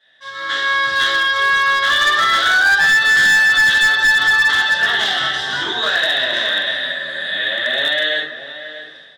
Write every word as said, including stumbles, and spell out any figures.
tre, due